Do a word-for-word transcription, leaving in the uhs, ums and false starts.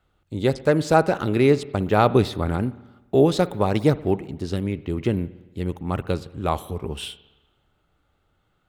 یَتھ تَمہِ ساتہٕ انگریز پنجاب ٲسۍ وَنان اوس اکھ واریاہ بوٚڑ انتظامی ڈویژن ییٚمیُک مرکز لاہور اوس۔